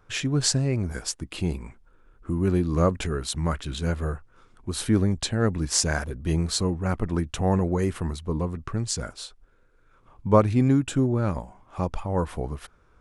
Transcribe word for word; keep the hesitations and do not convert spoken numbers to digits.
She was saying this. The king, who really loved her as much as ever, was feeling terribly sad at being so rapidly torn away from his beloved princess. But he knew too well how powerful the